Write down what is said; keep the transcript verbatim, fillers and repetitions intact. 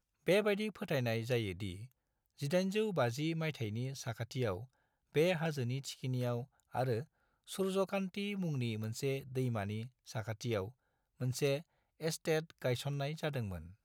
बेबायदि फोथायनाय जायो दि जिदाइनजौ बाजि मायथाइनि साखाथियाव बे हाजोनि थिखिनियाव आरो सूर्यकान्ति मुंनि मोनसे दैमानि साखाथियाव मोनसे एस्टेट गायसननाय जादोंमोन।